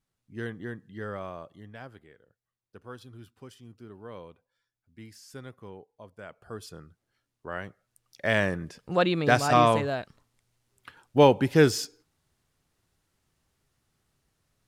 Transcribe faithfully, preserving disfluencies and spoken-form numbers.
Your your your uh your navigator, the person who's pushing you through the road, be cynical of that person, right? And what do you mean? Why how, do you say that? Well, because